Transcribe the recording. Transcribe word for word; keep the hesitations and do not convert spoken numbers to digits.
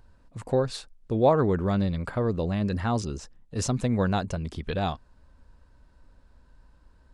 Of course, the water would run in and cover the land and houses. It's something we're not done to keep it out.